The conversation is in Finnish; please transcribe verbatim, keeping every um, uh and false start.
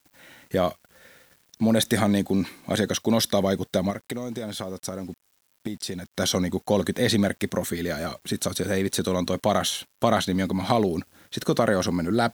Ja monestihan niin kun asiakas, kun ostaa vaikuttajamarkkinointia, niin saatat saada niin pitchin, että tässä on niin kuin kolmekymmentä esimerkkiprofiilia ja sitten sä oot sieltä, että ei vitsi, tuolla on toi paras, paras nimi, jonka mä haluun. Sitten kun tarjous on mennyt läpi,